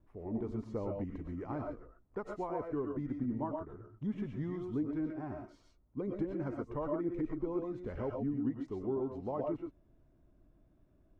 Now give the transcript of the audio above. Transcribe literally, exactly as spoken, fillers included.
Form doesn't sell B two B either. That's why if you're a B two B marketer, you should use LinkedIn Ads. LinkedIn has the targeting capabilities to help you reach the world's largest